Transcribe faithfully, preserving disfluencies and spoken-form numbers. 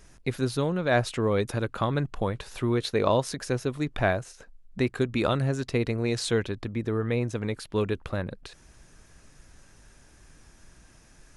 If the zone of asteroids had a common point through which they all successively passed, they could be unhesitatingly asserted to be the remains of an exploded planet.